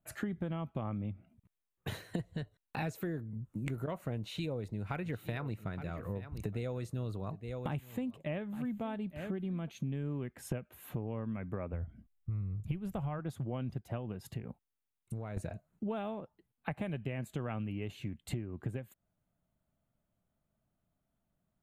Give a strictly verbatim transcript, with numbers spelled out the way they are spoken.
It's creeping up on me. As for your, your girlfriend, she always knew. How did your family find out? Or did they always know as well? They always I think everybody pretty much knew except for my brother. Hmm. He was the hardest one to tell this to. Why is that? Well, I kind of danced around the issue too, because it